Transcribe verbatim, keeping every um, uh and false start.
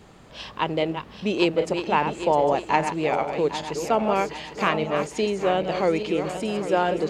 and then be able to plan forward as we are approached the summer, carnival season, the hurricane season, the